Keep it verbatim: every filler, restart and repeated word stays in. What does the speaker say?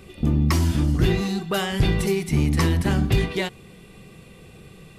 หรือบางทีที่เธอทำอยาก